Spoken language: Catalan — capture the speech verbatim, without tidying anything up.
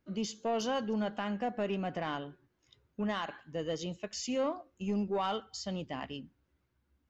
Disposa d'una tanca perimetral, un arc de desinfecció i un gual sanitari.